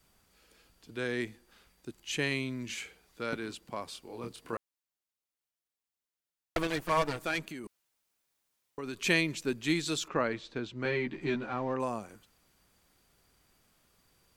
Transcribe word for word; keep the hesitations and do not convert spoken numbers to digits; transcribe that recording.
today the change that is possible. Let's pray. Heavenly Father, thank you for the change that Jesus Christ has made in our lives.